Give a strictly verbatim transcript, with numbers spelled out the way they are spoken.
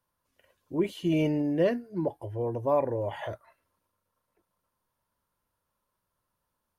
Wi k-yennan meqbul d ṛṛuḥ?